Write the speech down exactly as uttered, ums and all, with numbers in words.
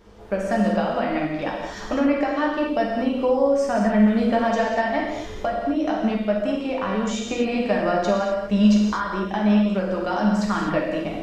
प्रसंग का वर्णन किया। उन्होंने कहा कि पत्नी को सधर्मिणी कहा जाता है। पत्नी अपने पति के आयुष्य के लिए करवा चौथ, तीज आदि अनेक व्रतों का अनुष्ठान करती है।